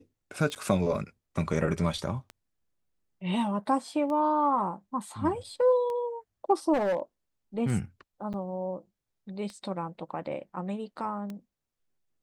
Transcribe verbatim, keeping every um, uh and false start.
幸子さんはなんかやられてました？えー私は、まあ、うん。最初こそ、レス、うん。あの、レストランとかでアメリカン